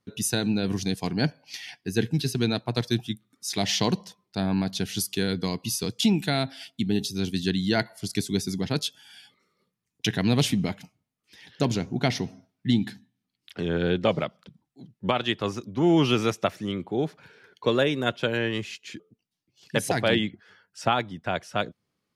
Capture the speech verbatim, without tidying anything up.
pisemne w różnej formie. Zerknijcie sobie na patronite slash short, tam macie wszystkie do opisy odcinka i będziecie też wiedzieli, jak wszystkie sugestie zgłaszać. Czekam na wasz feedback. Dobrze, Łukaszu, link. Yy, dobra, bardziej to z, duży zestaw linków. Kolejna część epopei, sagi, sagi tak, sagi.